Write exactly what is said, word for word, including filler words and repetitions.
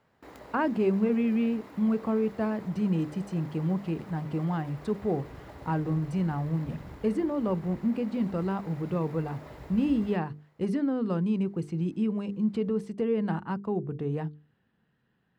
A ga-enwerịrị nkwekọrịta dị n'etiti nke nwoke na nke nwaanyị tupu alụmdi na nwunye. Ezinụlọ bụ nkeji ntọala obodo ọbụla, n'ihi ya ezinụlọ niile kwesịrị inwe nchedo sitere n'aka obodo ya.